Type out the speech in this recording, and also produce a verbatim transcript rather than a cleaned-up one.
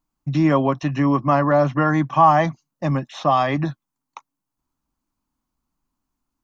idea what to do with my Raspberry Pi, Emmett sighed.